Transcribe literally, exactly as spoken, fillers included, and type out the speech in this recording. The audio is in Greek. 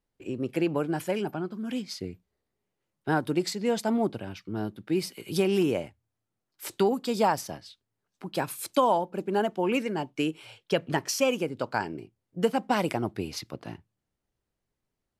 Η μικρή μπορεί να θέλει να πάει να το γνωρίσει. Να του ρίξει δύο στα μούτρα, ας πούμε, να του πεις γελίε, φτού και γεια σας. Που και αυτό πρέπει να είναι πολύ δυνατή και να ξέρει γιατί το κάνει. Δεν θα πάρει ικανοποίηση ποτέ.